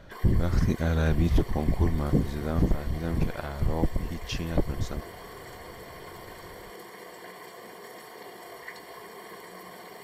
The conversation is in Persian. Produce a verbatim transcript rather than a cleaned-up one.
وقتی عربی تو کنکور منفی زدم فهمیدم که اعراب هیچی نتونستم